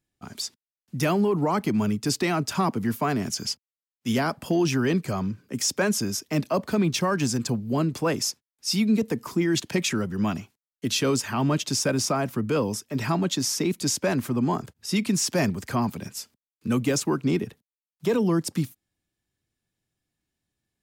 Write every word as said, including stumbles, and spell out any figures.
Download Rocket Money to stay on top of your finances. The app pulls your income, expenses, and upcoming charges into one place, so you can get the clearest picture of your money. It shows how much to set aside for bills and how much is safe to spend for the month, so you can spend with confidence. No guesswork needed. Get alerts before